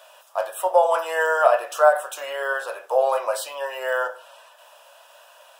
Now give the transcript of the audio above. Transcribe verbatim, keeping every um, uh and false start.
I did football one year, I did track for two years, I did bowling my senior year.